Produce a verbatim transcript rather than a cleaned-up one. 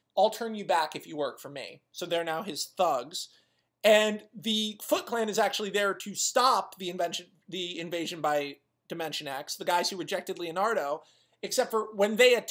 I'll turn you back if you work for me. So they're now his thugs. And the Foot Clan is actually there to stop the invention, the invasion by Dimension X, the guys who rejected Leonardo, except for when they attack